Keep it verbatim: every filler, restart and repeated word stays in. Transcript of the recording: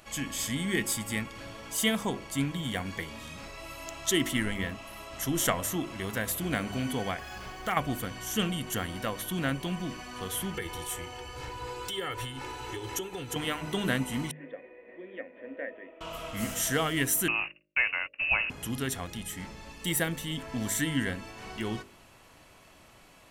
至十一月期间，先后经溧阳北移。这批人员除少数留在苏南工作外，大部分顺利转移到苏南东部和苏北地区。第二批由中共中央东南局秘书长温养春带队，于十二月四日竹泽桥地区。第三批五十余人由